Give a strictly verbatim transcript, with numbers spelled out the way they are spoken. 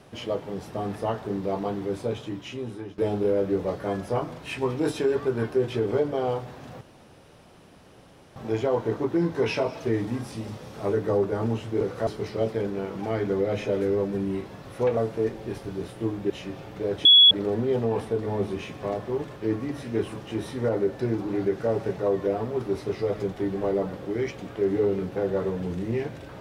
și la Constanța, când am aniversat cei cincizeci de ani de Radio Vacanța și mă gândesc ce repede trece vremea. Deja au trecut încă șapte ediții ale Gaudeamusului desfășurate în marile orașe ale României. Fără arte este destul, deci de aceea din o mie nouă sute nouăzeci și patru, edițiile succesive ale Târgului de Carte Gaudeamus, desfășurate întâi numai la București, ulterior în întreaga Românie,